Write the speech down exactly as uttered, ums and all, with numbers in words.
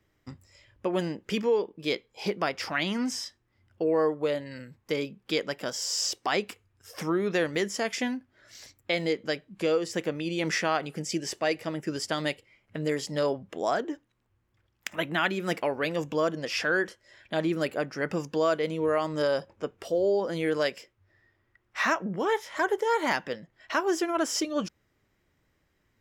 But when people get hit by trains, or when they get like a spike through their midsection, and it like goes like a medium shot, and you can see the spike coming through the stomach, and there's no blood, like not even like a ring of blood in the shirt, not even like a drip of blood anywhere on the, the pole, and you're like, how, what? How did that happen? How is there not a single...